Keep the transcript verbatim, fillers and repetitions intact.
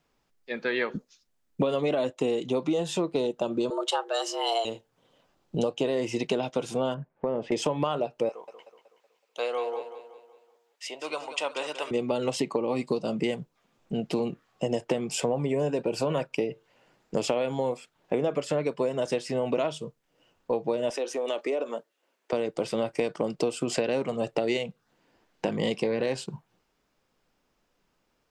siento yo. Bueno, mira, este, yo pienso que también muchas veces no quiere decir que las personas, bueno, sí son malas, pero, pero siento que muchas veces también va en lo psicológico también. Tú, en este, somos millones de personas que no sabemos. Hay una persona que puede nacer sin un brazo o puede nacer sin una pierna, pero hay personas que de pronto su cerebro no está bien. También hay que ver eso.